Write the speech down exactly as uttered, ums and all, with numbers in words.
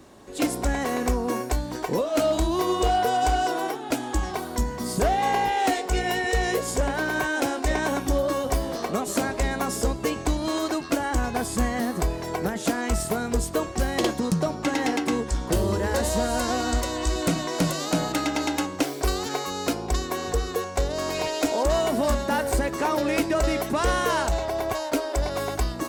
Te espero. Oh, oh, sei quem sabe, amor. Nossa relação tem tudo pra dar certo, mas já estamos tão perto, tão perto, coração. Oh, vontade de secar um líquido de pá.